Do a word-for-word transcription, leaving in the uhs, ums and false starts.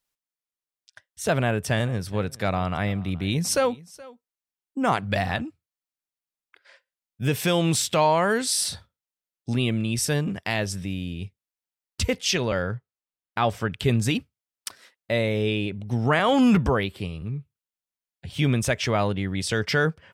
seven out of ten is what it's got on IMDb, so not bad. The film stars Liam Neeson as the titular Alfred Kinsey, a groundbreaking human sexuality researcher